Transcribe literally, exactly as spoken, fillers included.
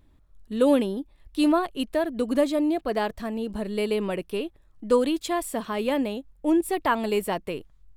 लोणी किंवा इतर दुग्धजन्य पदार्थांनी भरलेले मडके दोरीच्या सहाय्याने उंच टांगले जाते.